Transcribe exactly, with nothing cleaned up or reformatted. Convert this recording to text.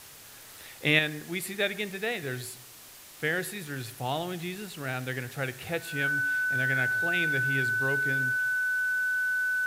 And we see that again today. There's Pharisees are just following Jesus around. They're going to try to catch him, and they're going to claim that he has broken